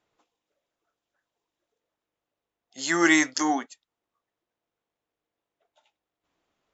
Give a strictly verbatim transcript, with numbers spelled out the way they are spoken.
юрий дудь